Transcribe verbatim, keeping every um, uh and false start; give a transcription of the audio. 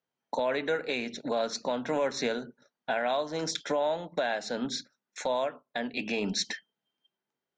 "Corridor H" was controversial, arousing strong passions for and against.